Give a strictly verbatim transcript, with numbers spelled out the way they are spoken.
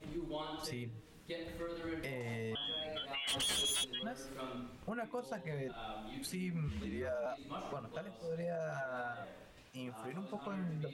Sí. Eh, una cosa que sí diría, bueno, tal vez podría influir un poco en lo